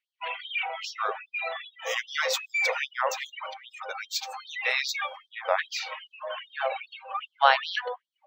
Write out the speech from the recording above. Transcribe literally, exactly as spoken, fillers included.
Sure. Hey, you guys will be doing out with me for the next forty days, right? Why me?